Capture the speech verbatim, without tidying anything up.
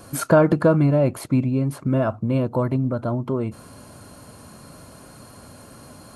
lens cart का मेरा experience मैं अपने अकॉर्डिंग बताऊं तो एक